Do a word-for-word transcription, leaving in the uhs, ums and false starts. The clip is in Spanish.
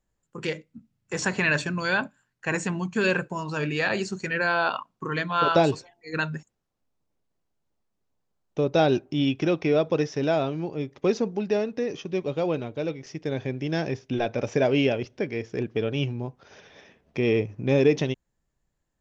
porque esa generación nueva carece mucho de responsabilidad y eso genera problemas Total. sociales grandes. Total, y creo que va por ese lado. A mí mu- eh, por eso últimamente yo tengo acá, bueno, acá lo que existe en Argentina es la tercera vía, ¿viste? Que es el peronismo, que no es derecha ni...